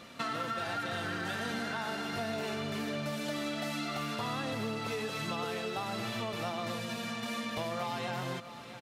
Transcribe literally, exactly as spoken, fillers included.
no better men have failed. I will give my life for love, for I am